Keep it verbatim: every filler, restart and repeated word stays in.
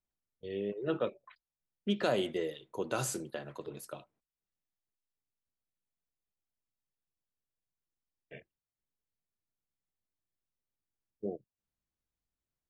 えー、なんか、機械でこう出すみたいなことですか？も